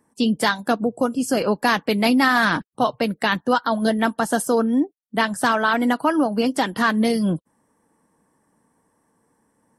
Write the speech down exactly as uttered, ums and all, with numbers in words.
จริงจังกับบุคคลที่สวยโอกาสเป็นนายหน้าเพราะเป็นการตัวเอาเงินนำประชาชนดังสาวลาวในนครหลวงเวียงจันทน์ท่านหนึ่ง